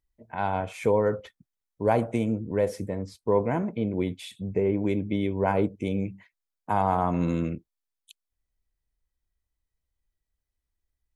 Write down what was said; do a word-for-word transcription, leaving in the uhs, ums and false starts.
a short writing residence program in which they will be writing um,